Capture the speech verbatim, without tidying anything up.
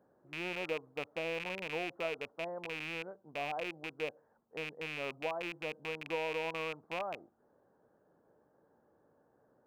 unit of the family, an old side of the family unit, and behave with the in, in the ways that bring God honor and praise.